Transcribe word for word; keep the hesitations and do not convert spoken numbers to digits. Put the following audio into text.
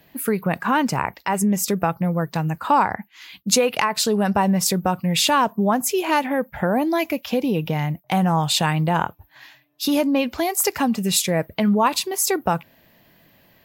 frequent contact as Mister Buckner worked on the car. Jake actually went by Mister Buckner's shop once he had her purring like a kitty again and all shined up. He had made plans to come to the Strip and watch Mister Buckner